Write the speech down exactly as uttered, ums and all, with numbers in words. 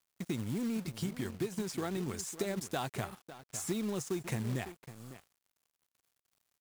Everything you need to keep your business running with Stamps dot com. Seamlessly connect.